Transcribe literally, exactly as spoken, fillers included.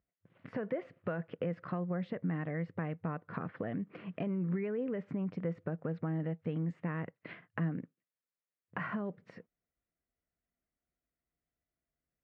So this book is called Worship Matters by Bob Kauflin. And really listening to this book was one of the things that um, helped